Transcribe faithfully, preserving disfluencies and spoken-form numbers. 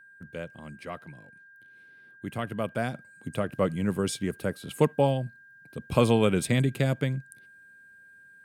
bet on Giacomo. We talked about that. We talked about University of Texas football, the puzzle that is handicapping,